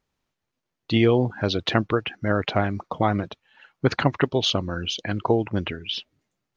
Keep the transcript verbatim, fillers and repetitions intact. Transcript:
Deal has a temperate maritime climate with comfortable summers and cold winters.